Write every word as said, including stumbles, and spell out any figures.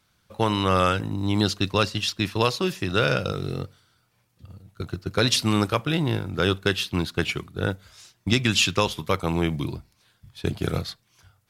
закон немецкой классической философии, да, как это, количественное накопление дает качественный скачок. Да. Гегель считал, что так оно и было всякий раз.